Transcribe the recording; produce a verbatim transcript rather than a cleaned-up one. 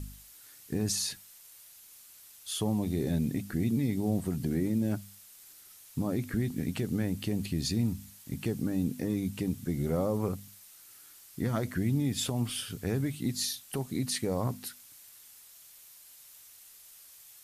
is sommige en ik weet niet, gewoon verdwenen. Maar ik weet niet, ik heb mijn kind gezien. Ik heb mijn eigen kind begraven. Ja, ik weet niet, soms heb ik iets, toch iets gehad.